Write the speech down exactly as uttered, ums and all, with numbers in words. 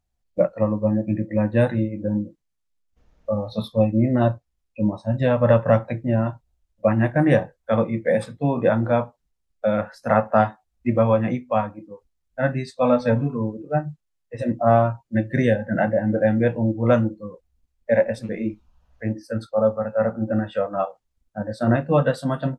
nggak terlalu banyak yang dipelajari dan uh, sesuai minat, cuma saja pada praktiknya kebanyakan ya kalau I P S itu dianggap uh, strata di bawahnya I P A gitu. Karena di sekolah saya dulu itu kan S M A negeri ya, dan ada embel-embel unggulan untuk R S B I, Rintisan Sekolah Barat Arab Internasional. Nah, di sana itu ada semacam